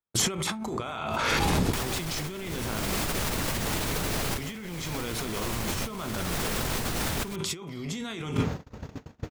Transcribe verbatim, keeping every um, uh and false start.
수렴 창구가 도시 주변에 있는 사람, 유지를 중심으로 해서 여러 번 수렴한다는 거예요. 그러면 지역 유지나 이런